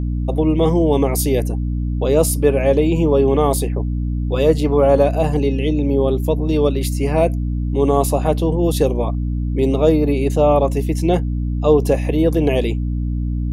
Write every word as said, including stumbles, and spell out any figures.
ظلمه ومعصيته ويصبر عليه ويناصحه، ويجب على أهل العلم والفضل والاجتهاد مناصحته سرا من غير إثارة فتنة أو تحريض عليه.